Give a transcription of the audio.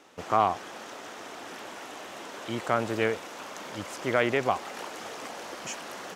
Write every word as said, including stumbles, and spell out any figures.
とか、いい感じでいつきがいれば